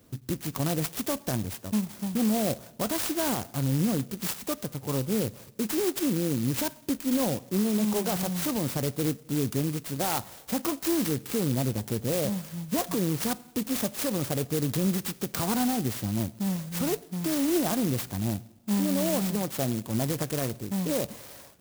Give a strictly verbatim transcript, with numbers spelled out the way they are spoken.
いっぴきこの間引き取ったんですと、うんうん、でも私があの犬をいっぴき引き取ったところでいちにちににひゃくぴきの犬猫が殺処分されてるっていう現実がひゃくきゅうじゅうきゅうになるだけで、うんうん、約にひゃくぴき殺処分されている現実って変わらないですよね、うんうん、それって意味あるんですかね、うんうん、っていうのを杉本さんにこう投げかけられていて、うんうん、